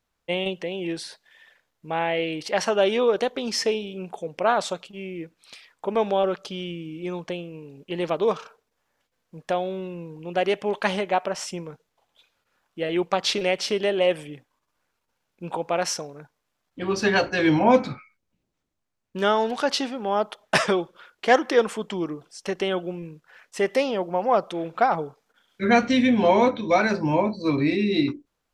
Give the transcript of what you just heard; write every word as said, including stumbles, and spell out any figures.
Tem, tem isso. Mas essa daí eu até pensei em comprar, só que como eu moro aqui e não tem elevador, então não daria pra eu carregar pra cima. E aí o patinete ele é leve em comparação, né? E você já teve moto? Não, nunca tive moto. Eu quero ter no futuro. Você tem algum, você tem alguma moto ou um carro? Eu já tive moto, várias motos ali.